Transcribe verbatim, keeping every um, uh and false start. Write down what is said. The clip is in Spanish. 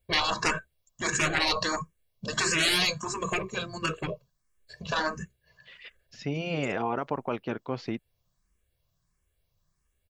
No, Oscar, yo estoy de acuerdo contigo. De hecho, sería incluso mejor que el mundo del fútbol, sinceramente. Sí, ahora por cualquier cosita.